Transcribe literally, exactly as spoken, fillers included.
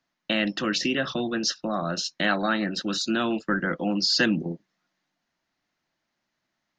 And Torcida-Hovens-Flas Alliance was known for their own symbol.